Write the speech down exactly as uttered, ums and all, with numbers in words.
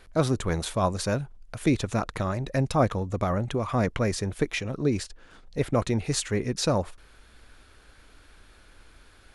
As the twins' father said, a feat of that kind entitled the Baron to a high place in fiction at least, if not in history itself.